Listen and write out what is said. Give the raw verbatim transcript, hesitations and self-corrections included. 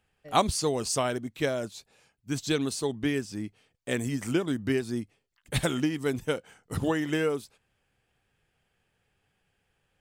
I'm so excited because this gentleman's so busy, and he's literally busy leaving where he lives